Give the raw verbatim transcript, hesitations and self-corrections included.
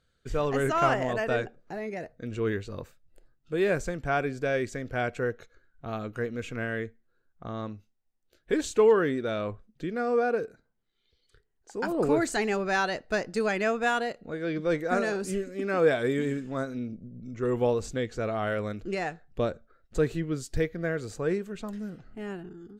Celebrated Commonwealth Day. I didn't, I didn't get it. Enjoy yourself. But yeah, Saint Patty's Day, Saint Patrick, uh, great missionary. Um, his story, though, do you know about it? It's a of course weird. I know about it, but do I know about it? Like, like, like Who I knows? You, you know, yeah, he, he went and drove all the snakes out of Ireland. Yeah. But it's like he was taken there as a slave or something. Yeah, I don't know.